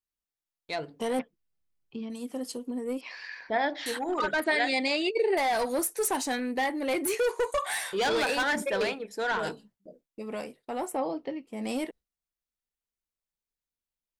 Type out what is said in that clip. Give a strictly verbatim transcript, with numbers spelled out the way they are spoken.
يلا. تلات. يعني ايه تلات شهور ميلادية؟ ثلاث هو شهور مثلا ثلاث يناير، اغسطس عشان ده عيد ميلادي. يلا وايه خمس فبراير. ثواني بسرعة. فبراير فبراير خلاص اهو قلت لك يناير.